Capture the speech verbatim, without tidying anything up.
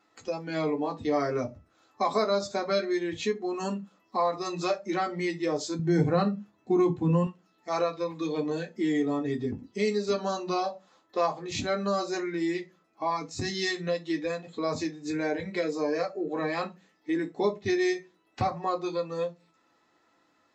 məlumat yayılıb. Axaras xəbər verir ki, bunun ardınca İran mediası böhran qrupunun yaradıldığını elan edib. Eyni zamanda Daxili İşlər Nazirliyi hadisə yerinə gedən xilasedicilərin qəzaya uğrayan helikopteri tapmadığını